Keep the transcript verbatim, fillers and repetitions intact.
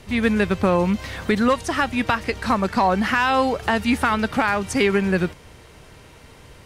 You in Liverpool. We'd love to have you back at Comic-Con. How have you found the crowds here in Liverpool?